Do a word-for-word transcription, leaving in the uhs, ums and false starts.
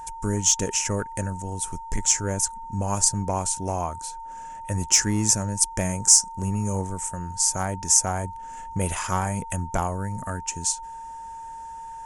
bridged at short intervals with picturesque moss-embossed logs, and the trees on its banks, leaning over from side to side, made high and bowering arches.